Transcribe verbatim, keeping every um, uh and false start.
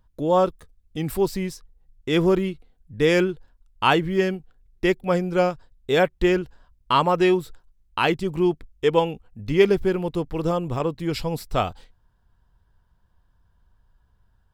quark, Infosys, every, del, IBM, take Mahindra, Airtel, Amadeus IT group এবং ডিএলএফের মতো প্রধান ভারতীয় সংস্থা